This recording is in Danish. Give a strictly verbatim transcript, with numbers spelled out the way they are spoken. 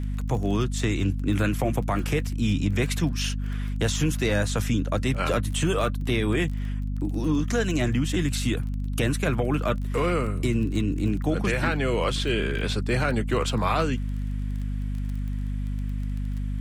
på hovedet til en, en eller anden form for banket i, i et væksthus. Jeg synes, det er så fint. Og det, ja. og det, tyder, og det er jo ikke... Udklædning af en livseliksir. Ganske alvorligt. Og jo, jo, jo. En, en, en god kostyme... Det har han jo også... Øh, altså, det har han jo gjort så meget i.